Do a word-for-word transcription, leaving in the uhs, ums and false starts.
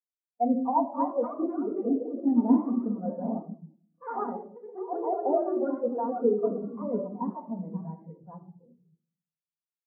And it's all part of the eight percent less than similar brands. Plus, only work with factories that encourage ethical manufacturing practices.